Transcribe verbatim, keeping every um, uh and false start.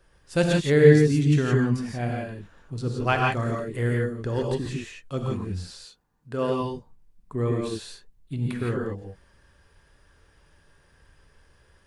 Such areas these Germans had was a blackguard area dull to ugliness, dull, gross, incurable.